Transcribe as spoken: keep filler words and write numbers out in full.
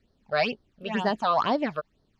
right? Because yeah. that's all I've ever